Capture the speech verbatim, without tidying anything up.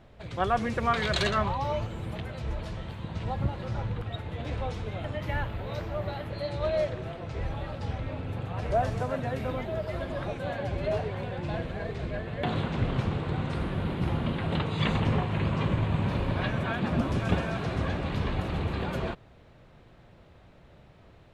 वाला मिनट मार कर देगा